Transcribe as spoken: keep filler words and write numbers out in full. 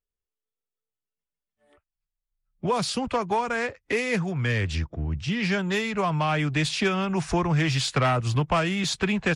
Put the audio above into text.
O assunto agora é erro médico. De janeiro a maio deste ano foram registrados no país trinta e